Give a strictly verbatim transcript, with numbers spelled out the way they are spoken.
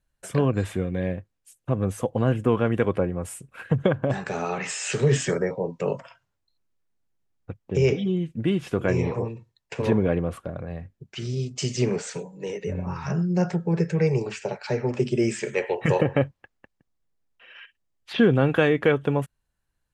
そうですよね。多分そ、同じ動画見たことあります。なんか、あれすごいですよね、本当。だってで、ビー、ビーチとかね、にお本当ジムがありますからね。ビーチジムっすもんね。でも、あうん。んなとこでトレーニングしたら開放的でいいっすよね、本当。週何回通ってます？